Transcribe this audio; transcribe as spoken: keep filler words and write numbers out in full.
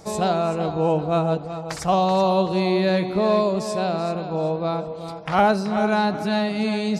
سر بود ساقی کوثر بود حضرت عیسی